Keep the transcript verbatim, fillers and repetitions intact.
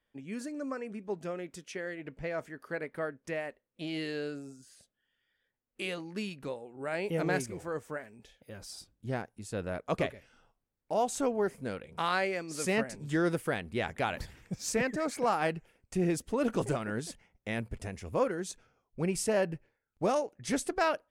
Using the money people donate to charity to pay off your credit card debt is illegal, right? Illegal. I'm asking for a friend. Yes. Yeah, you said that. Okay. okay. Also worth noting. I am the Sant- friend. You're the friend. Yeah, got it. Santos lied to his political donors and potential voters when he said, well, just about